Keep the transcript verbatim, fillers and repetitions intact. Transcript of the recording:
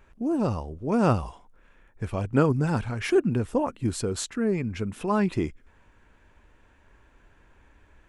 "Well, well, if I'd known that, I shouldn't have thought you so strange and flighty."